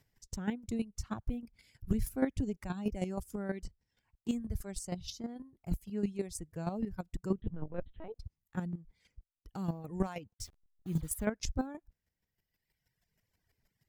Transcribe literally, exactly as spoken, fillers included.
time doing tapping, refer to the guide I offered in the first session a few years ago. You have to go to my website and uh, write in the search bar